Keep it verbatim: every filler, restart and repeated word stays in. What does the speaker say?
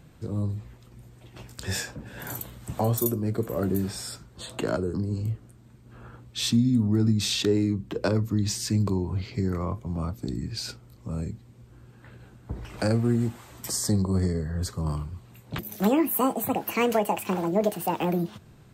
Um, also, the makeup artist, she gathered me. She really shaved every single hair off of my face. Like, every single hair is gone. When you're on set, it's like a time vortex kind of, like, you'll get to set early.